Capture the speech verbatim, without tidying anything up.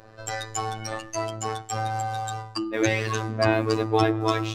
The way the man with the white white